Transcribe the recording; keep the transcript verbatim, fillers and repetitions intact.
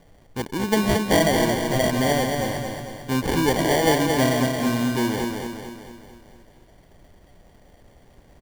But even her parents had married her, and she had never even